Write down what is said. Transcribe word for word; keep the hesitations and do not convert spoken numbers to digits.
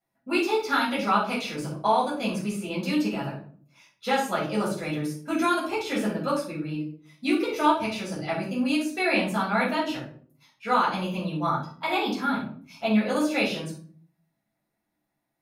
We take time to draw pictures of all the things we see and do together. Just like illustrators who draw the pictures in the books we read, you can draw pictures of everything we experience on our adventure. Draw anything you want, at any time, and your illustrations